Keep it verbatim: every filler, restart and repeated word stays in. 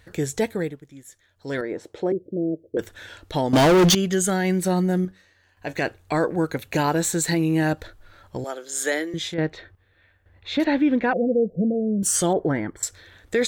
is decorated with these hilarious placemats with palmology designs on them. I've got artwork of goddesses hanging up, a lot of Zen shit. Shit, I've even got one of those Himalayan salt lamps. They're